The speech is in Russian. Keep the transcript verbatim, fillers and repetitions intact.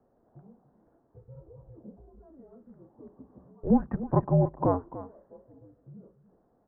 мультик про колобка.